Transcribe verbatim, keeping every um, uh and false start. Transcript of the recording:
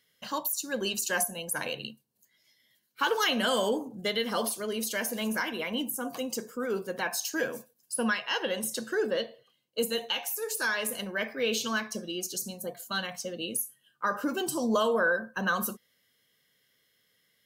helps to relieve stress and anxiety. How do I know that it helps relieve stress and anxiety? I need something to prove that that's true. So my evidence to prove it is that exercise and recreational activities, just means like fun activities, are proven to lower amounts of